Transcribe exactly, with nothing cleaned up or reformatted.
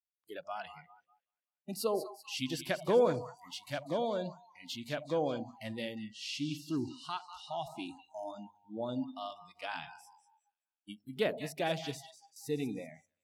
Get up out of here. And so she just kept going, and she kept going, and she kept going, and then she threw hot coffee on one of the guys. Again, this guy's just sitting there,